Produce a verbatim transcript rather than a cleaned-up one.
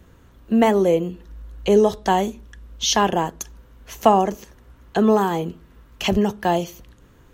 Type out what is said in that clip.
melyn, aelodau, siarad, ffordd, ymlaen, cefnogaeth.